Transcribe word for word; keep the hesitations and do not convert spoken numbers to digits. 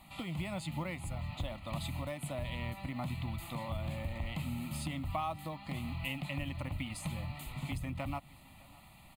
In piena sicurezza. Certo, la sicurezza è prima di tutto, è, sia in paddock e, in, e, e nelle tre piste, pista internazionale.